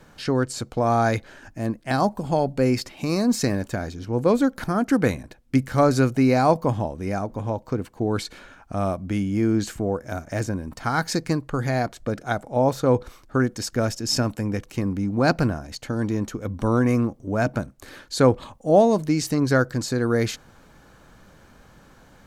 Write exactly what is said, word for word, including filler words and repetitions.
short supply, and alcohol-based hand sanitizers. Well, those are contraband because of the alcohol. The alcohol could, of course, uh, be used for uh, as an intoxicant, perhaps, but I've also heard it discussed as something that can be weaponized, turned into a burning weapon. So all of these things are consideration.